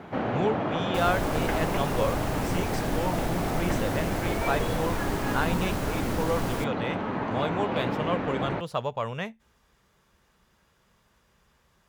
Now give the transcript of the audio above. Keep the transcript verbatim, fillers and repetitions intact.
মোৰ PRAN number six four two three seven three five four nine eight eight four ৰ জৰিয়তে মই মোৰ পেঞ্চনৰ পৰিমাণটো চাব পাৰোঁনে?